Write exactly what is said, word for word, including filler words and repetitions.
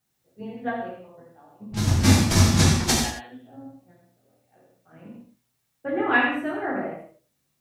Queen's definitely overselling that end show, and so like I was fine. But no, I was so nervous.